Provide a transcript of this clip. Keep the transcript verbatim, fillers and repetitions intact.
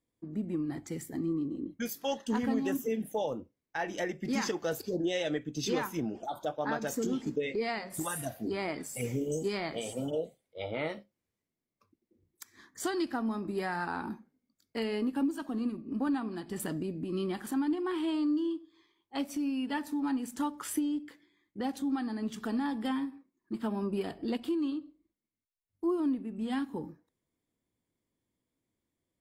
bibi mnatesa nini nini. You spoke to him with the same phone. Ali alipitisha yeah. ukasikia ni yeye amepitishiwa yeah. simu after kwa matatu the yes. wonderful. Yes. Ehe. Yes. Ehe. Ehe. So nikamwambia eh nikamuuliza kwa nini mbona mnatesa bibi nini, akasema nema heni eti that woman is toxic, that woman ananichukanaga. Nikamwambia lakini huyo ni bibi yako.